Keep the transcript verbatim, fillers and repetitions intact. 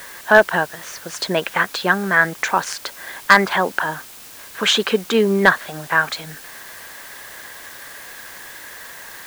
Her purpose was to make that young man trust and help her, for she could do nothing without him.